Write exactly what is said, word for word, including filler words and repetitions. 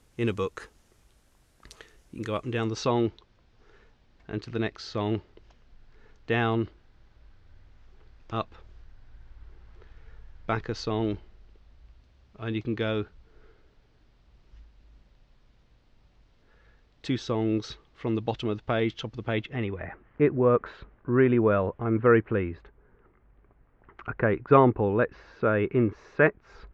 in a book. You can go up and down the song and to the next song, down, up, back a song, and you can go two songs from the bottom of the page, top of the page, anywhere. It works really well. I'm very pleased. Okay, example, let's say in sets,